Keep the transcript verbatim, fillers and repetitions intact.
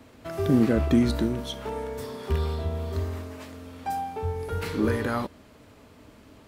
Then you got these dudes laid out.